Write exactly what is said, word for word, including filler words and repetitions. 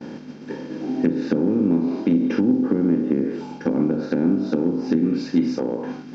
His soul must be too primitive to understand those things, he thought.